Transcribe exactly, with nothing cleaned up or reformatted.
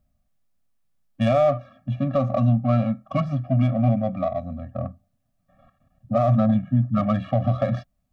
Ja, ich finde das, also mein größtes Problem auch noch immer Blasenlecker. Blasen an den Füßen, wenn man nicht vorbereitet